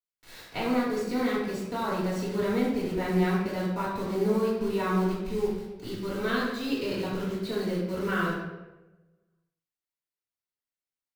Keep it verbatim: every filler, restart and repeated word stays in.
È una questione anche storica, sicuramente dipende anche dal fatto che noi curiamo di più i formaggi e la produzione del formaggio.